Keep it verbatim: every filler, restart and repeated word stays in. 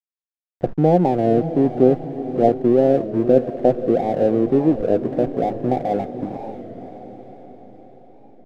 A small minority drift wealthier either because they are already rich or because they are smart or lucky.